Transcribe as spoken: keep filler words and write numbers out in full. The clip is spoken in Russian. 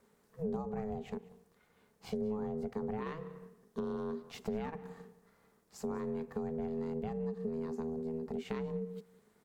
Добрый вечер. седьмое декабря, э, четверг. С вами «Колыбельная бедных». Меня зовут Дима Трещанин.